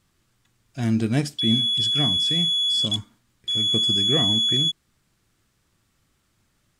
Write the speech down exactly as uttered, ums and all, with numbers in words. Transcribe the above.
And the next pin is ground, see? So if I go to the ground pin,